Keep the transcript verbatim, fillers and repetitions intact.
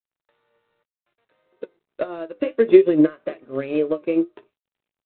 Uh, the paper is usually not that grainy looking.